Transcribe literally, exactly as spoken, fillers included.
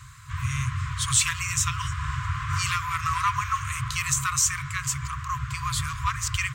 eh, social y de salud. Y la gobernadora, bueno, eh, quiere estar cerca del sector productivo de Ciudad Juárez, quiere